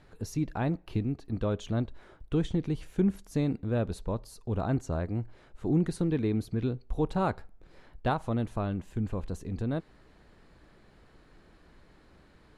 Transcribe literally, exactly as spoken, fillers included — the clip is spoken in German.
sieht ein Kind in Deutschland durchschnittlich fünfzehn Werbespots oder Anzeigen für ungesunde Lebensmittel pro Tag. Davon entfallen fünf auf das Internet.